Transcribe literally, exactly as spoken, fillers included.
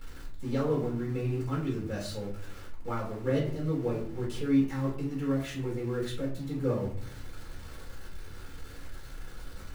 the yellow one remaining under the vessel, while the red and the white were carried out in the direction where they were expected to go.